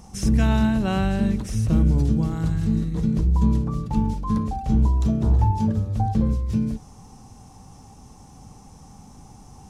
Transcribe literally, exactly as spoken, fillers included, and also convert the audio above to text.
Sky like summer wine.